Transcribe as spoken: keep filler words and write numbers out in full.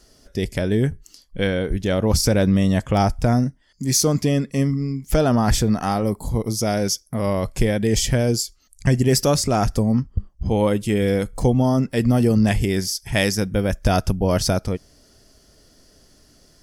elő, ugye a rossz eredmények láttán. Viszont én, én felemásan állok hozzá ez a kérdéshez. Egyrészt azt látom, hogy Koeman egy nagyon nehéz helyzetbe vette át a Barszát, hogy